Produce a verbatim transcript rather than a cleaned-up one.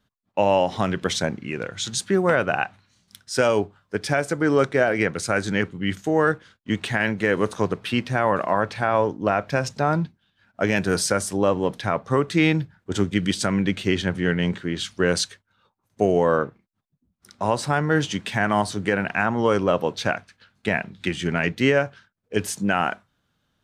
all one hundred percent either. So just be aware of that. So the test that we look at, again, besides an A P O B four, you can get what's called a p-tau or an r-tau lab test done, again, to assess the level of tau protein, which will give you some indication if you're at an increased risk for Alzheimer's. You can also get an amyloid level checked. Again, gives you an idea. It's not